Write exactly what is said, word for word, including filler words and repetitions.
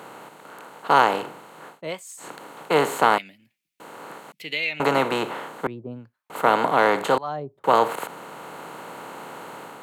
Hi, this is Simon. Today I'm gonna be reading from our July twelfth